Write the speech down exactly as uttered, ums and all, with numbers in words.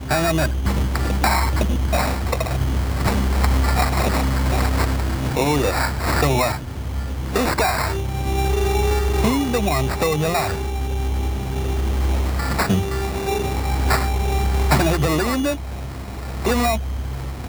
Alamat. Oh ya, coba. Iska. Hmm, dengan stone lah. Can I believe it? You know,